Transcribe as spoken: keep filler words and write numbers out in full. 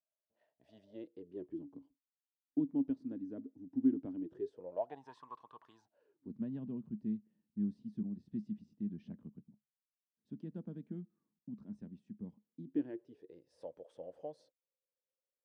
Vivier et bien plus encore. Hautement personnalisable, vous pouvez le paramétrer selon l'organisation de votre entreprise, votre manière de recruter, mais aussi selon les spécificités de chaque recrutement. Ce qui est top avec eux, outre un service support hyper réactif et cent pour cent en France,